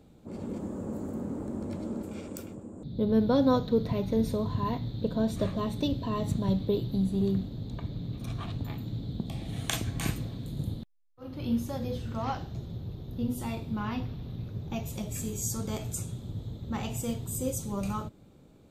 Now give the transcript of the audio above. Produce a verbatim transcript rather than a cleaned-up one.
Remember not to tighten so hard because the plastic parts might break easily. I'm going to insert this rod inside my x-axis so that my x-axis will not